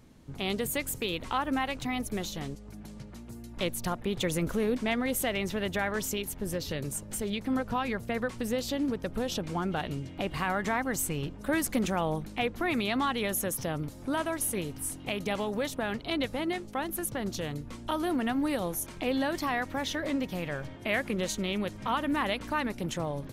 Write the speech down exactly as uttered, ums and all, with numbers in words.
and a six-speed automatic transmission. Its top features include memory settings for the driver's seat's positions, so you can recall your favorite position with the push of one button, a power driver's seat, cruise control, a premium audio system, leather seats, a double wishbone independent front suspension, aluminum wheels, a low tire pressure indicator, air conditioning with automatic climate control,